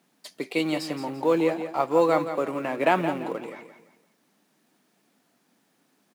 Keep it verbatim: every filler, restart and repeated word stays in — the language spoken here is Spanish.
pequeñas en Mongolia abogan por una gran Mongolia.